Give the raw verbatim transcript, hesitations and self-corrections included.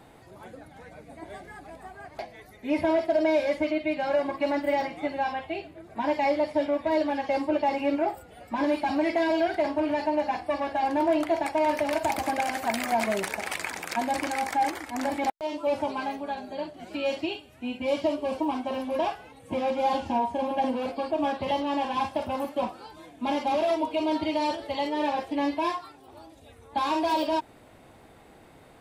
ఈ సంవత్సరమే ఏసీడీపీ గౌరవ ముఖ్యమంత్రి గారు ఇచ్చింది కాబట్టి మనకు ఐదు లక్షల రూపాయలు మన టెంపుల్ కడిగిండ్రు. మనం ఈ కమ్యూనిటీ హాల్ టెంపుల్ రకంగా కట్టుకోబోతా ఉన్నాము. ఇంకా తక్కువ పడితే కూడా తప్పకుండా మనకు అన్ని అనుభవిస్తాం. అందరికీ నమస్కారం. అందరికీ కోసం మనం కూడా అందరం కృషి చేసి ఈ దేశం కోసం అందరం కూడా సేవ చేయాల్సిన అవసరం ఉందని కోరుకుంటూ మన తెలంగాణ రాష్ట్ర ప్రభుత్వం మన గౌరవ ముఖ్యమంత్రి గారు తెలంగాణ వచ్చినాక తాండాలుగా